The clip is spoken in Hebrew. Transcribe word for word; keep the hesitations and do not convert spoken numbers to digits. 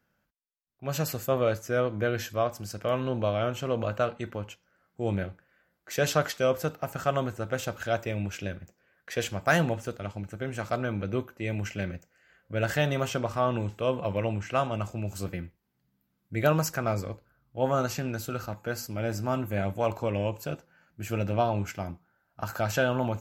כמו שהסופר והיוצר ברי שוורץ מספר לנו ברעיון שלו באתר איפוץ'. הוא אומר, כשיש רק שתי אופציות, אף אחד לא מצפה שהבחירה תהיה מושלמת. כשיש מאתיים אופציות, אנחנו מצפים שאחד מהם בדוק תהיה מושלמת. ולכן אם מה שבחרנו הוא טוב, אבל לא מושלם, אנחנו מוחזבים. בגלל מסקנה זאת, רוב האנשים נסו לחפש מלא זמן ויעברו על כל האופציות בשביל הדבר המושלם. אך כאשר הם לא